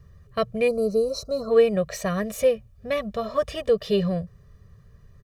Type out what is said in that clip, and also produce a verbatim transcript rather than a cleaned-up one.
अपने निवेश में हुए नुकसान से मैं बहुत ही दुखी हूँ।